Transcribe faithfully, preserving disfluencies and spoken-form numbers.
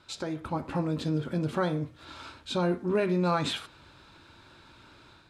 stayed quite prominent in the, in the frame. So really nice.